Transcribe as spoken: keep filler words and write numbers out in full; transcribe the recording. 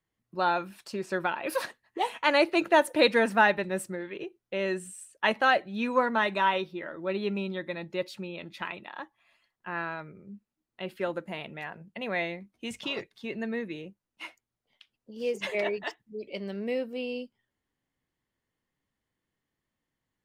love to survive. Yeah. And I think that's Pedro's vibe in this movie is, I thought you were my guy here. What do you mean you're going to ditch me in China? Um, I feel the pain, man. Anyway, he's cute. Cute in the movie. He is very cute in the movie.